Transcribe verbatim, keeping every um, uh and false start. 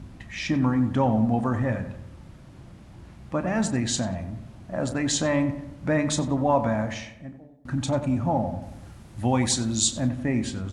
shimmering dome overhead. But as they sang, as they sang Banks of the Wabash and Old Kentucky Home, voices and faces